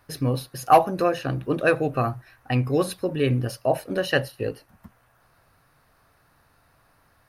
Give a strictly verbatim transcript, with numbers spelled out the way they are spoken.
Rassismus ist auch in Deutschland und Europa ein großes Problem, das oft unterschätzt wird.